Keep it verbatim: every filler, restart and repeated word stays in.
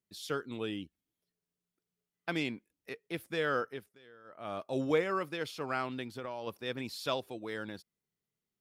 certainly, I mean, if they're if they're uh, aware of their surroundings at all, if they have any self-awareness,